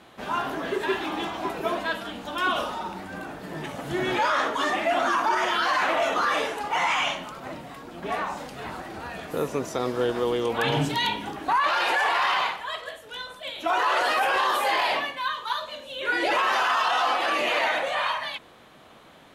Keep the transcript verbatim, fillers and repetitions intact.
Doesn't sound very believable. Douglas Wilson! Douglas Wilson! You're not welcome here! You're not welcome here!